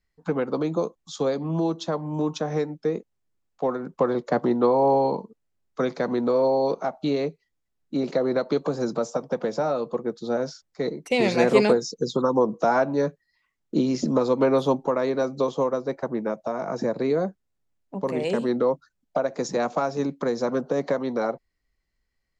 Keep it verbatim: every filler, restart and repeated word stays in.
primer domingo sube mucha, mucha gente por, por el camino, por el camino a pie, y el camino a pie pues es bastante pesado, porque tú sabes que sí, un cerro pues es una montaña, y más o menos son por ahí unas dos horas de caminata hacia arriba, okay. Porque el camino, para que sea fácil precisamente de caminar,